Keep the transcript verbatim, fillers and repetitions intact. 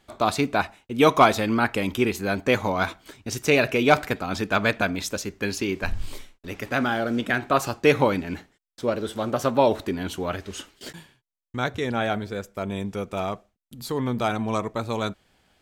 sitä, että jokaisen mäkeen kiristetään tehoa, ja sitten sen jälkeen jatketaan sitä vetämistä sitten siitä. Eli tämä ei ole mikään tasatehoinen suoritus, vaan tasavauhtinen suoritus. Mäkien ajamisesta, niin tota, sunnuntaina mulla rupesi olemaan